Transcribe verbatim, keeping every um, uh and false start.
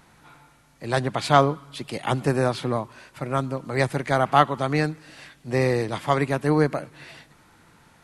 el año pasado, así que antes de dárselo a Fernando, me voy a acercar a Paco también, de la fábrica T V.